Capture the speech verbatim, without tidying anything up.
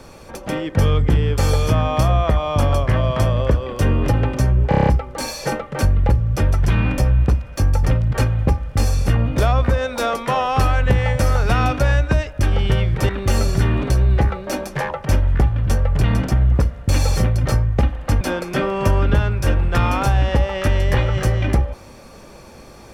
People give love. Love in the morning, love in the evening. The noon and the night.